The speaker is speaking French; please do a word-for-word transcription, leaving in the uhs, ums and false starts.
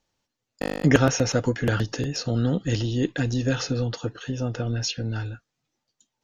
Grâce à sa popularité, son nom est lié à diverses entreprises internationales.